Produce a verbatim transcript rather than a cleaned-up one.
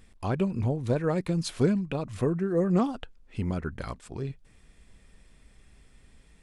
"I don't know whether I can swim that further or not," he muttered doubtfully.